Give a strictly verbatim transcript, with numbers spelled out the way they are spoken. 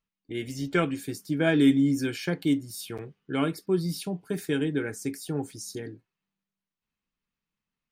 Les visiteurs du festival élisent chaque édition leur exposition préférée de la section officielle.